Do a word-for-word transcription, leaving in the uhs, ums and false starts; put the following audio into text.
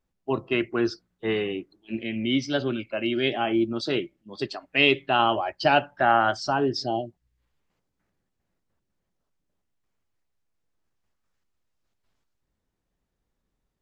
porque pues eh, en, en islas o en el Caribe hay, no sé, no sé, champeta, bachata, salsa.